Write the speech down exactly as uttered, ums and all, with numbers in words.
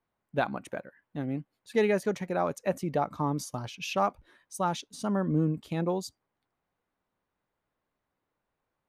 that much better. You know what I mean? So yeah, you guys go check it out. It's etsy.com slash shop slash summer moon candles.